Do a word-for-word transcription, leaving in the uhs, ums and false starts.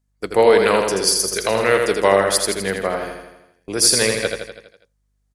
The boy noticed that the owner of the bar stood nearby, listening at